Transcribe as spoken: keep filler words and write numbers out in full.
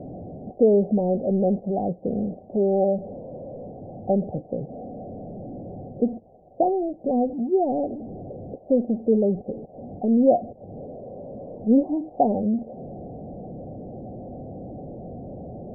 serious mind and mentalizing for empathy. It sounds like, yeah, sort of related, and yet we have found